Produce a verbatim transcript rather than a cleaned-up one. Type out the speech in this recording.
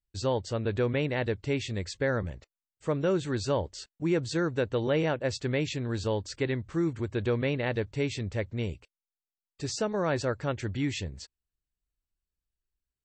results on the domain adaptation experiment. From those results, we observe that the layout estimation results get improved with the domain adaptation technique. To summarize our contributions,